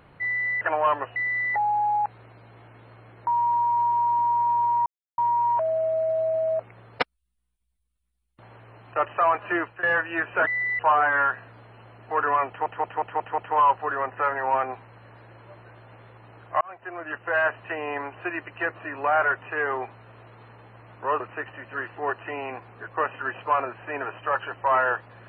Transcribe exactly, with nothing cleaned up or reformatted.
Alarm. Touchdown two, Fairview, second fire, forty-one twelve, forty-one seventy-one. Arlington with your fast team, City Poughkeepsie, ladder two, road sixty-three fourteen. Request to respond to the scene of a structure fire.